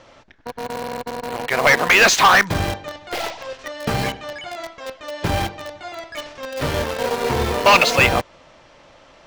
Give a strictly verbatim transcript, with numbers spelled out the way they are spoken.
Get away from me this time! Honestly,